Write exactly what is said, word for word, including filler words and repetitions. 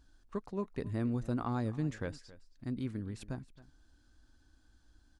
Brooke looked at him with an eye of interest and even respect.